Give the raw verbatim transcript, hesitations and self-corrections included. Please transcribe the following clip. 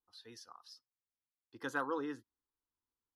of face-offs, because that really is